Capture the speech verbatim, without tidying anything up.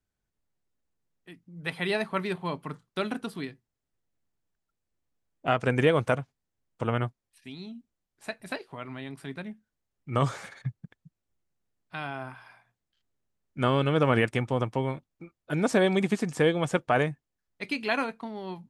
Eh, Dejaría de jugar videojuegos por todo el resto de su vida. Aprendería a contar, por lo menos. Sí. Sa- ¿Sabes jugar Mahjong solitario? No, Ah, no, no me tomaría el tiempo tampoco. No se ve muy difícil, se ve como hacer pares. es que claro, es como